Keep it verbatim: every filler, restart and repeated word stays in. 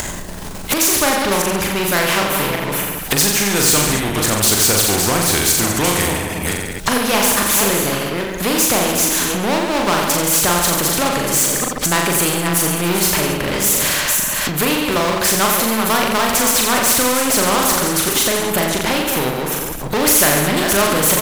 This is where blogging can be very helpful. Is it true that some people become successful writers through blogging? Oh yes, absolutely. These days, more and more writers start off as bloggers, magazines and newspapers, read blogs and often invite writers to write stories or articles which they will then be paid for. Also, many bloggers have